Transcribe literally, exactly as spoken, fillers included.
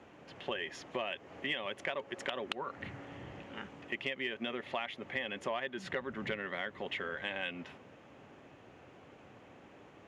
place, but you know, it's got to it's got to work. Yeah. It can't be another flash in the pan. And so I had discovered regenerative agriculture, and